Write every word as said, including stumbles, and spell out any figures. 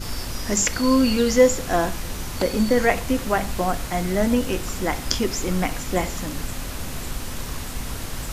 Her school uses a, the interactive whiteboard and learning aids like cubes in maths lessons.